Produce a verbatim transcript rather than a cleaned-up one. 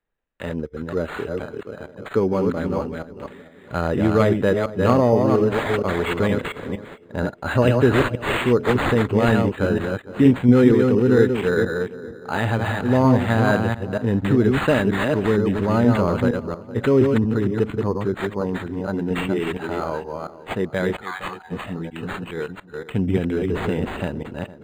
and the progressive. Let's go one by one. Uh, you write that not all realists are restrained. And I like this short, succinct line because uh, being familiar with the literature, I have long had an intuitive sense for where these lines are, but it's always been pretty difficult to explain to the uninitiated how, uh, say, Barry Cornwell and Henry Kissinger can be under the same intent.